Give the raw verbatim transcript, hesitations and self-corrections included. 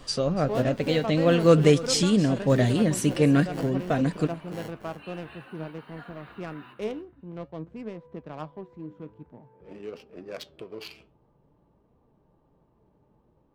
Soja, acuérdate que yo tengo algo de chino por ahí, así que no es culpa, no es culpa. De reparto en el Festival de San Sebastián. Él no concibe este trabajo sin su equipo. Ellos, ellas, todos